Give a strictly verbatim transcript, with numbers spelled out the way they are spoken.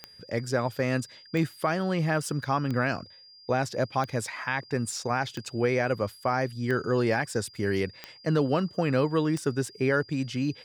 Exile fans may finally have some common ground. Last Epoch has hacked and slashed its way out of a five-year early access period, and the one point oh release of this A R P G